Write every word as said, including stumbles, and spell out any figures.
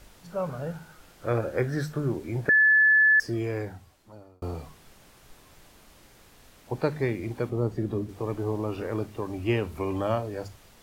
Existujú interpretácie o takej interpretácii, ktorá by hovorila, že elektrón je vlna. Ja